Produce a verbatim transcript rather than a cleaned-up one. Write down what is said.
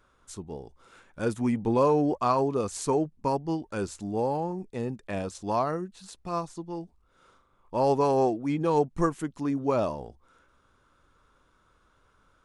as we blow out a soap bubble as long and as large as possible, although we know perfectly well